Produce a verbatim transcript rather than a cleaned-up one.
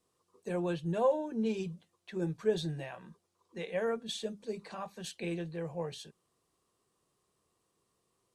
There was no need to imprison them; the Arabs simply confiscated their horses.